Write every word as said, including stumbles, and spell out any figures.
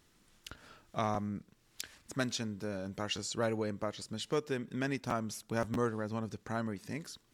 Um, it's mentioned uh, in Parshas right away in Parshas Mishpatim. Many times we have murder as one of the primary things.